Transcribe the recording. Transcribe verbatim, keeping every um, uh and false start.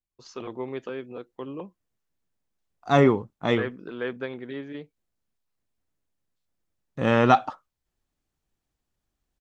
بص الهجومي طيب ده كله. ايوه ايوه. اللعيب اللعيب ده انجليزي. آه لا.